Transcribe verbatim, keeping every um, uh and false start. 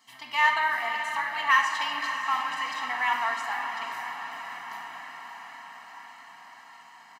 together, and it certainly has changed the conversation around our subject.